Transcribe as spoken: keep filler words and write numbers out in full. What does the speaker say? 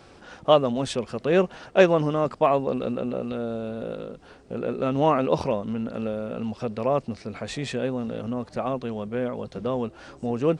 هذا مؤشر خطير. أيضا هناك بعض ال ال ال ال الأنواع الأخرى من المخدرات مثل الحشيشة، أيضا هناك تعاطي وبيع وتداول موجود.